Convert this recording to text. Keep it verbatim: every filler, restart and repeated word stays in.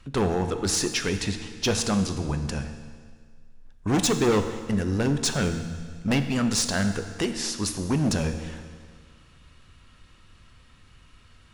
door that was situated just under the window. Rouletabille, in a low tone, made me understand that this was the window